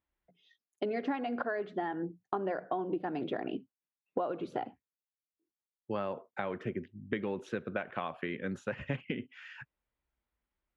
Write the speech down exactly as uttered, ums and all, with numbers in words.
and you're trying to encourage them on their own becoming journey, what would you say? Well, I would take a big old sip of that coffee and say,